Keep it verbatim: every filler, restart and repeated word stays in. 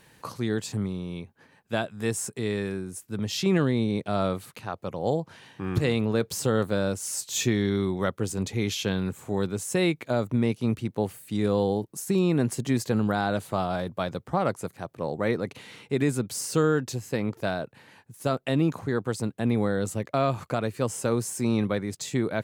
clear to me that this is the machinery of capital mm. paying lip service to representation for the sake of making people feel seen and seduced and ratified by the products of capital, right? Like, it is absurd to think that so any queer person anywhere is like, oh, God, I feel so seen by these two